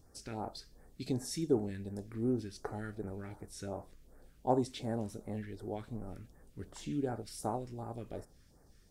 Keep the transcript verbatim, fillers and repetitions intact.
stops, you can see the wind and the grooves it's carved in the rock itself. All these channels that Andrea is walking on were chewed out of solid lava by